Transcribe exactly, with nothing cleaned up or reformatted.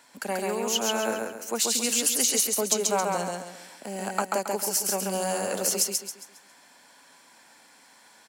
kraju, że właściwie wszyscy się spodziewamy ataków ze strony rosyjskiej.